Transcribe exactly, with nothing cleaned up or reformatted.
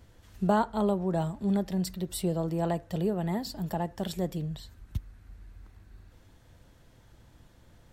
Va elaborar una transcripció del dialecte libanès en caràcters llatins.